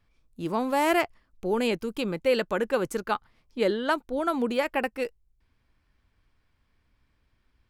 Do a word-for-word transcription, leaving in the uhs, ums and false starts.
இவன் வேற பூனைய தூக்கி மெத்தையில படுக்க வச்சிருக்கான், எல்லாம் பூன முடியா கிடக்கு.